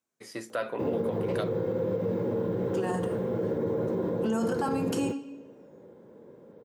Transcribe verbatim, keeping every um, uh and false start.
Sí está como muy complicado. Claro. Lo otro también que